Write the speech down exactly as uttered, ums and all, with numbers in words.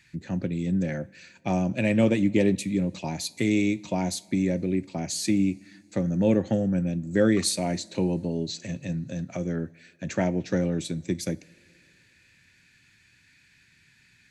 company in there. Um, and I know that you get into, you know, class A, class B, I believe class C from the motorhome, and then various size towables and, and, and other, and travel trailers and things like that.